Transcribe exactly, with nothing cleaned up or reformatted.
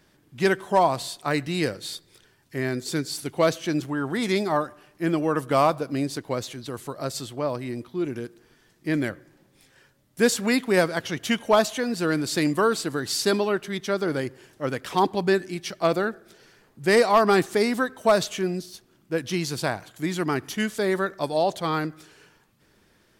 get across ideas. And since the questions we're reading are in the Word of God, that means the questions are for us as well. He included it in there. This week we have actually two questions. They're in the same verse. They're very similar to each other. They or they complement each other. They are my favorite questions that Jesus asked. These are my two favorite of all time.